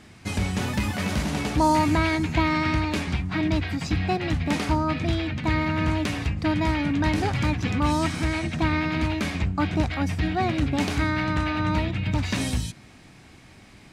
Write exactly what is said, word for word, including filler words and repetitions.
もう満載破滅してみて飛びたいトラウマの味も反対お手お座りではい